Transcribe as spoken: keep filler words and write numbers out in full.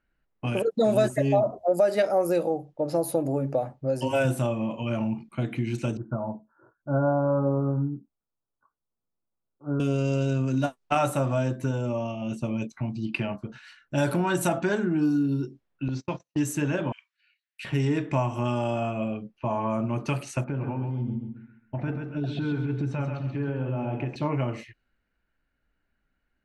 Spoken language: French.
Ouais, On va, dire- j'étais. on va dire un zéro, comme ça on s'embrouille pas. Vas-y. Ouais, ça va. Ouais, on calcule juste la différence. Euh, euh, là, ça va être, euh, ça va être compliqué un peu. Euh, comment il s'appelle le, le sorcier célèbre créé par, euh, par un auteur qui s'appelle Rowling. En fait, je vais te simplifier la question. Genre,